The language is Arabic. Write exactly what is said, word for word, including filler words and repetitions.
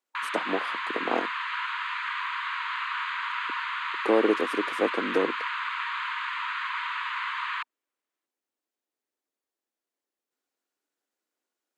افتح مخك كده معايا. قارة أفريقيا فيها كام دولة؟